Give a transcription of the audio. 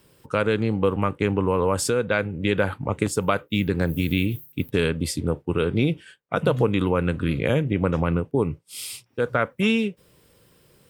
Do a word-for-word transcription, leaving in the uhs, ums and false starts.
perkara ni bermakin berluasa dan dia dah makin sebati dengan diri kita di Singapura ni ataupun di luar negeri, eh, di mana-mana pun. Tetapi